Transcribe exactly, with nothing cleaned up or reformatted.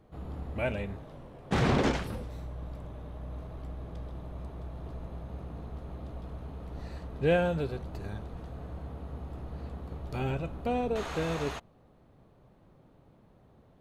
My lane. Da, da, da, da. Ba, da, ba, da, da, da.